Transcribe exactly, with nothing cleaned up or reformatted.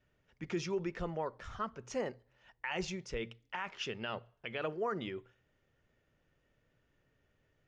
because you will become more competent as you take action. Now, I gotta warn you,